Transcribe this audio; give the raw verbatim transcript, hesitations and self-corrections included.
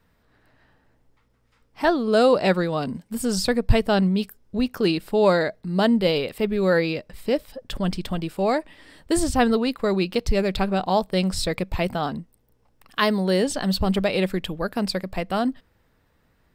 Hello everyone, this is CircuitPython Weekly for Monday, February fifth, twenty twenty-four. This is the time of the week where we get together to talk about all things CircuitPython. I'm Liz, I'm sponsored by Adafruit to work on CircuitPython.